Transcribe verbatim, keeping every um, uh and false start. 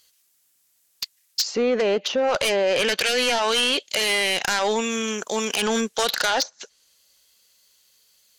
Sí, de hecho, eh, el otro día oí eh, a un, un, en un podcast